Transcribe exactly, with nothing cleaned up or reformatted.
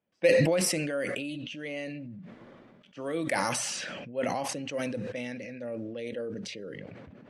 boy singer Adrian Drogas would often join the band in their later material.